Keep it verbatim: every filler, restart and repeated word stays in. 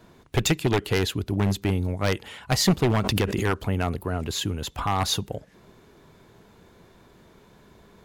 particular case with the winds being light, I simply want to get the airplane on the ground as soon as possible.